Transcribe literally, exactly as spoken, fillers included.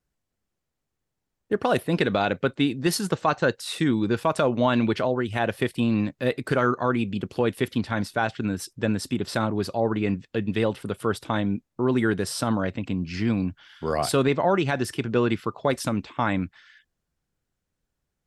They're probably thinking about it, but the this is the Fatah two. The Fatah one, which already had a fifteen, uh, it could already be deployed fifteen times faster than this than the speed of sound, was already in, unveiled for the first time earlier this summer, I think in June. Right. So they've already had this capability for quite some time.